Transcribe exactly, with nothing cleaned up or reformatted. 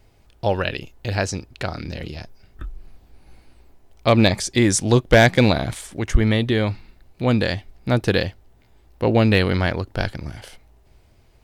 already. It hasn't gotten there yet. Up next is Look Back and Laugh, which we may do one day. Not today, but one day we might look back and laugh.